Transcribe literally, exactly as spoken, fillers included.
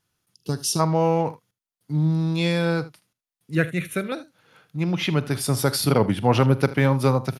Tak samo nie jak nie chcemy, nie musimy tych transakcji robić. Możemy te pieniądze na te